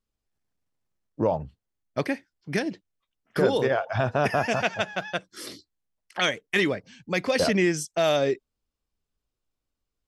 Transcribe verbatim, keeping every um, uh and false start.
Wrong. Okay, good. Cool. Good, yeah. All right. Anyway, my question yeah. is, uh,